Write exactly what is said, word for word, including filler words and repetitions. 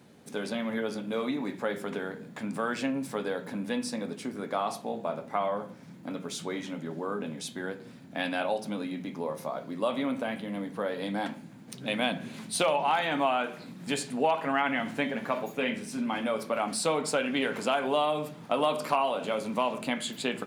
If there's anyone here who doesn't know you, we pray for their conversion, for their convincing of the truth of the gospel by the power and the persuasion of your word and your spirit, and that ultimately you'd be glorified. We love you and thank you, and we pray, amen. Amen. So I am uh, just walking around here. I'm thinking a couple things. It's in my notes, but I'm so excited to be here because I love I loved college. I was involved with Campus Crusade for